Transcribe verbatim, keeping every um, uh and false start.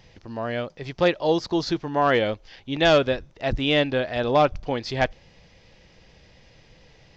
Super Mario. If you played old school Super Mario, you know that at the end, uh, at a lot of points, you had